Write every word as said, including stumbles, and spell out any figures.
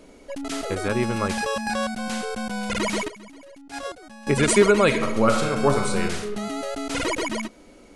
Is that even like... Is this even like a question? Of course I'm saving.